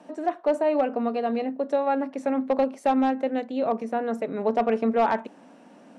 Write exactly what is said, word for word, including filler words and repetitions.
otras cosas, igual como que también escucho bandas que son un poco quizás más alternativas, o quizás, no sé, me gusta por ejemplo Arctic